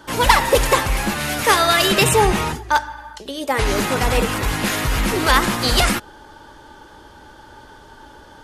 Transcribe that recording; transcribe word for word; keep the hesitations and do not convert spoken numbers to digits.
ほらできた。かわいいでしょう。あ、リーダーに怒られるか。まあいいや。